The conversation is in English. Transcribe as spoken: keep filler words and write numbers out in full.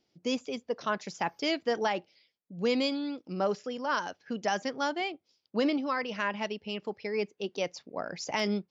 this is the contraceptive that like women mostly love. Who doesn't love it? Women who already had heavy, painful periods, it gets worse. And